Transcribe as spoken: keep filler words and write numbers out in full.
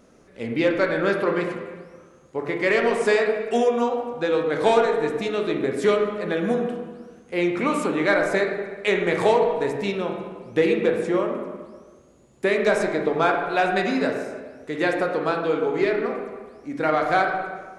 e inviertan en nuestro México, porque queremos ser uno de los mejores destinos de inversión en el mundo e incluso llegar a ser el mejor destino de inversión. Téngase que tomar las medidas que ya está tomando el gobierno y trabajar